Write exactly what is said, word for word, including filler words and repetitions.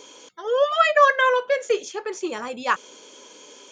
โอ้ยโดนเนอะเราเป็นสีเชื่อเป็นสีอะไรดีอะ